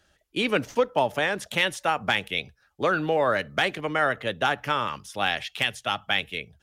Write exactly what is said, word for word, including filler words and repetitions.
Even football fans can't stop banking. Learn more at bankofamerica.com slash can't stop banking.